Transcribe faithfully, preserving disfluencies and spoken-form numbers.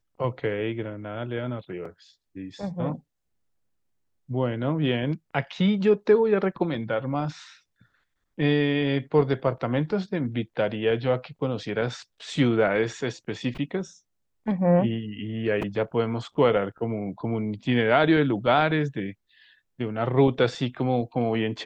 Ok, Granada, León, Rivas. Listo. Ujú. Bueno, bien. Aquí yo te voy a recomendar más eh, por departamentos. Te invitaría yo a que conocieras ciudades específicas Ujú. y, y ahí ya podemos cuadrar como, como un itinerario de lugares, de, de una ruta así como, como bien